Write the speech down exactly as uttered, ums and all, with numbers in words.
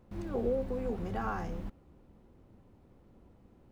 ไม่รู้กูอยู่ไม่ได้